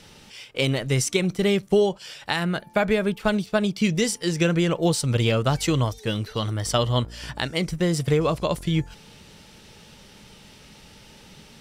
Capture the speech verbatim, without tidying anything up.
in this game today for um February twenty twenty-two. This is going to be an awesome video that you're not going to want to miss out on. Um into this video I've got a few